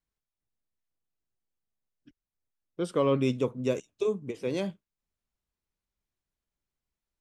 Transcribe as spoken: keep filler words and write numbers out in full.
Terus kalau di Jogja itu biasanya